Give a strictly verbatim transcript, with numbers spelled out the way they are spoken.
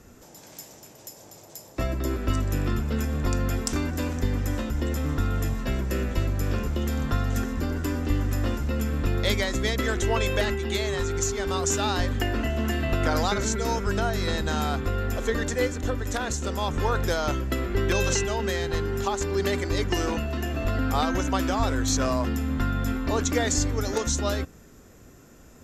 Hey guys, Van Buren twenty back again. As you can see, I'm outside. Got a lot of snow overnight, and uh, I figured today's the perfect time since I'm off work to build a snowman and possibly make an igloo uh, with my daughter. So I'll let you guys see what it looks like.